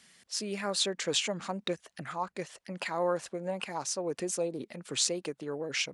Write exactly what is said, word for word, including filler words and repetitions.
See how Sir Tristram hunteth and hawketh and cowereth within a castle with his lady, and forsaketh your worship.